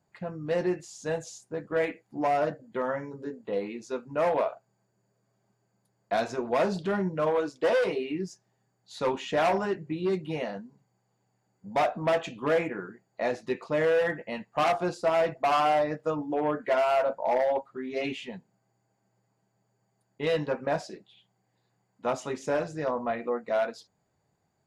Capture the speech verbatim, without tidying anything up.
committed since the great flood during the days of Noah. As it was during Noah's days, so shall it be again, but much greater, as declared and prophesied by the Lord God of all creation. End of message. Thusly says the Almighty Lord God.